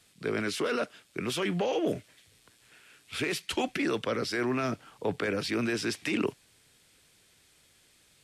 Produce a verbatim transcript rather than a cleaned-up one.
de Venezuela, que no soy bobo, soy estúpido para hacer una operación de ese estilo.